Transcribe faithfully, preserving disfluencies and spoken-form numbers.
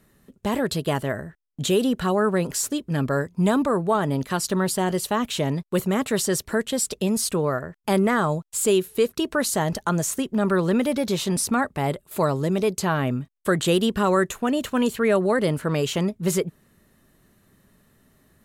better together. J D Power ranks Sleep Number number one in customer satisfaction with mattresses purchased in-store. And now, save fifty percent on the Sleep Number Limited Edition Smart Bed for a limited time. For J D Power twenty twenty-three award information, visit